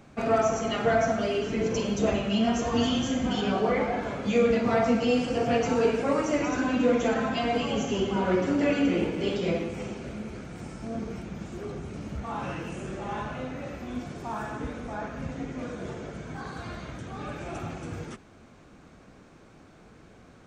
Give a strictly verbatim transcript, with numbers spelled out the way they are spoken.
Process in approximately fifteen to twenty minutes. Please be aware your departure gate for the flight two eighty-four with service to New York John F is gate number two thirty-three. Take care.